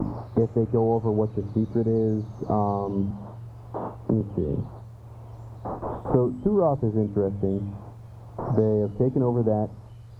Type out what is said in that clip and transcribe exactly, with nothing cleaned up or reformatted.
if they go over what your secret is. Um, let me see. So Suroth is interesting. They have taken over that